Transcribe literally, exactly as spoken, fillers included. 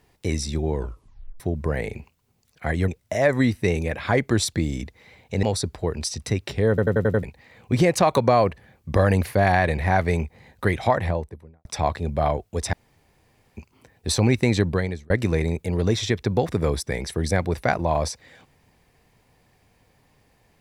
is your full brain. All right, you're everything at hyperspeed, and the most important is to take care of everything. We can't talk about burning fat and having great heart health if we're not talking about what's happening. There's so many things your brain is regulating in relationship to both of those things. For example, with fat loss,